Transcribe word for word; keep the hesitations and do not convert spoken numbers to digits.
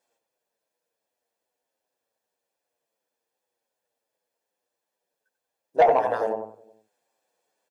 لا، ما احنا هن...